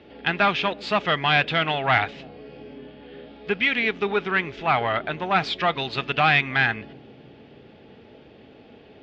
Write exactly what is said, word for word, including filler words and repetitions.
and thou shalt suffer my eternal wrath. The beauty of the withering flower and the last struggles of the dying man